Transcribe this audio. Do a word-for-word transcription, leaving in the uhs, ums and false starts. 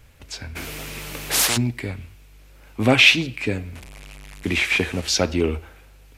synkem, vašíkem, když všechno vsadil